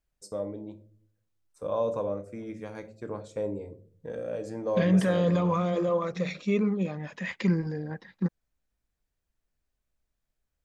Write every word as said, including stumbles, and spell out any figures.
اسمع مني. فاه طبعا في في حاجات كتير وحشاني يعني. آه، عايزين نقعد انت مثلا. لو ه- لو هتحكي ل- يعني هتحكي ال- هتحكي